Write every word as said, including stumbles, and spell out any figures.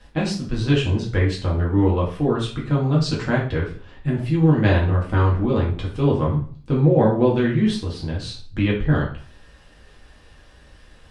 Hence, the positions based on the rule of force become less attractive, and fewer men are found willing to fill them, the more will their uselessness be apparent.